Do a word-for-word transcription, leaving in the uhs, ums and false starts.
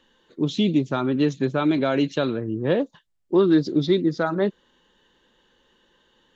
उसी दिशा में, जिस दिशा में गाड़ी चल रही है, उस दिस- उसी दिशा में